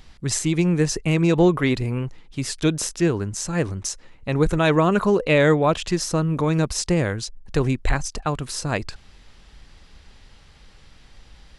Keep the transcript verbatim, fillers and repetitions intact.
Receiving this amiable greeting, he stood still in silence, and with an ironical air watched his son going upstairs till he passed out of sight.